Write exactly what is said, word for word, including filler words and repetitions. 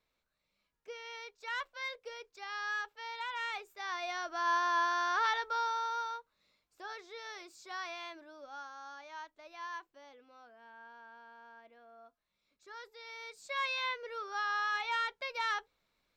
Good Jaffel, good Jaffel, and I say a barbo. So just I am ruayat Jaffel mogaro. So just I am ruayat Jaffel.